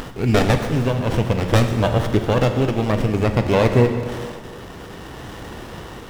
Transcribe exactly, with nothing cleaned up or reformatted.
in der letzten Saison auch schon von den Fans immer oft gefordert wurde, wo man schon gesagt hat, Leute,